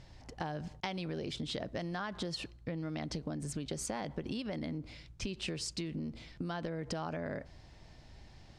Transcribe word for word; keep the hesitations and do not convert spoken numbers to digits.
of any relationship, and not just in romantic ones, as we just said, but even in teacher, student, mother, daughter.